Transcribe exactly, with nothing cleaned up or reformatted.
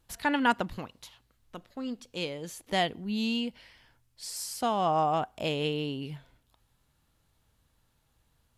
It's kind of not the point. The point is that we saw a